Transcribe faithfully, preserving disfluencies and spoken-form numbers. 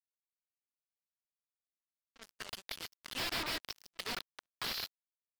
зарегистрировать